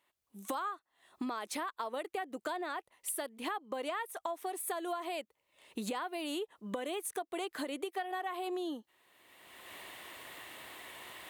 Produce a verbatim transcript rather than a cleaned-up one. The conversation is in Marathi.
वा! माझ्या आवडत्या दुकानात सध्या बऱ्याच ऑफर्स चालू आहेत. यावेळी बरेच कपडे खरेदी करणार आहे मी.